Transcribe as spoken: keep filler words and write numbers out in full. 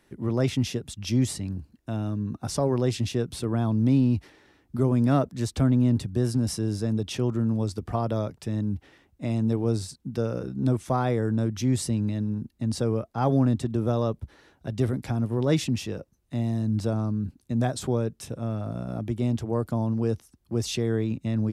relationships juicing. Um, I saw relationships around me growing up just turning into businesses, and the children was the product, and and there was the no fire, no juicing, and and so I wanted to develop a different kind of relationship, and um, and that's what uh, I began to work on with with Sherry, and we